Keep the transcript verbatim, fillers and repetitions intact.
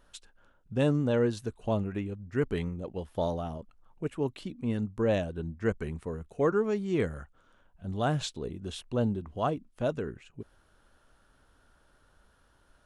Then there is the quantity of dripping that will fall out, which will keep me in bread and dripping for a quarter of a year. And lastly, the splendid white feathers.